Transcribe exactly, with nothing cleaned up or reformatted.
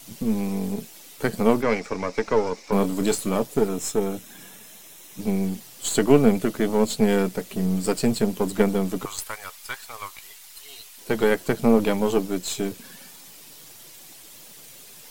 technologią, informatyką od ponad dwudziestu lat z szczególnym tylko i wyłącznie takim zacięciem pod względem wykorzystania technologii i tego, jak technologia może być